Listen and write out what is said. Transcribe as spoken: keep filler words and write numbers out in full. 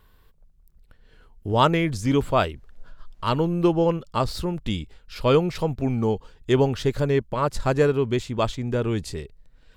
আঠারো শূন্য পাঁচ আনন্দবন আশ্রমটি স্বয়ংসম্পূর্ণ এবং সেখানে পাঁচ হাজারেরও বেশি বাসিন্দা রয়েছে।